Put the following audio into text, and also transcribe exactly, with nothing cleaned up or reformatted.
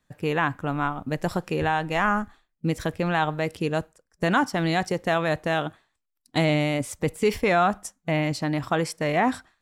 הקהילה, כלומר, בתוך הקהילה הגאה, מתחלקים להרבה קהילות קטנות, שהן נהיות יותר ויותר אה, ספציפיות, אה, שאני יכול להשתייך,